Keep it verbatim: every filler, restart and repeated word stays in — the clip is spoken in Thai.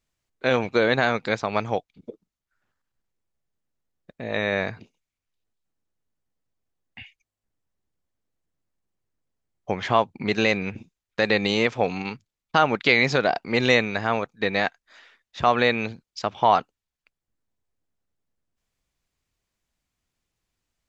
เออผมเกิดไม่ทันผมเกิดสองพันหกเออผมชอบมิดเลนแต่เดี๋ยวนี้ผมถ้าหมดเก่งที่สุดอะมิดเลนนะฮะหมดเดี๋ยวเนี้ยชอบเล่นซัพพอร์ต